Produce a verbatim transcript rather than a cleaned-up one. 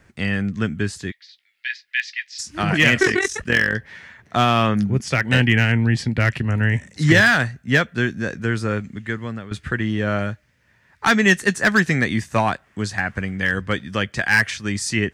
and Limp Bizkit's Bizkit's uh, yes. antics there. Um, Woodstock ninety-nine recent documentary. It's yeah, good. Yep. There, there's a good one that was pretty. Uh, I mean, it's it's everything that you thought was happening there, but like to actually see it